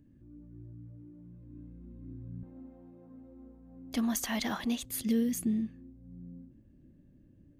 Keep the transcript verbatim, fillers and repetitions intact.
Du musst heute auch nichts lösen.